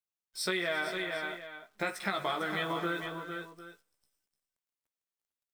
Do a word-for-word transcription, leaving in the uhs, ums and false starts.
So yeah, so yeah, that's kind of bothering me a little bit.